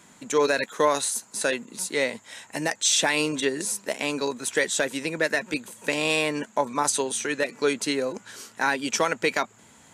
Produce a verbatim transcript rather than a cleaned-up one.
You draw that across, so yeah, and that changes the angle of the stretch. So if you think about that big fan of muscles through that gluteal, uh, you're trying to pick up